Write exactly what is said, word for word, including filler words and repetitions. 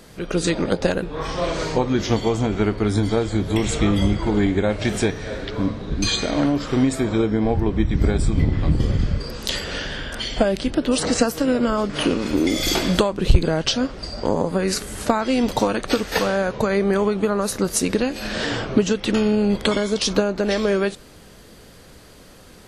kroz igru na teren. Odlično poznajete reprezentaciju Turske i njihove igračice. Šta je ono što mislite da bi moglo biti presudno? Pa ekipa Turske je sastavljena od dobrih igrača. Ovaj, fali im korektor koja, koja im je uvek bila nosilac igre. Međutim, to ne znači da, da nemaju već